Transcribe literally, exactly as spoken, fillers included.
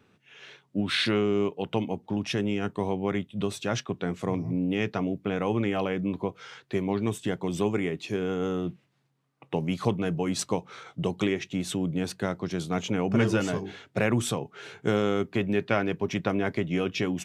už o tom obklúčení, ako hovoriť, dosť ťažko. Ten front mm. nie je tam úplne rovný, ale jednoducho tie možnosti, ako zovrieť to východné boisko do klieští sú dneska akože značne obmedzené. Pre Rusov. Pre Rusov. Keď netá, nepočítam nejaké dielčie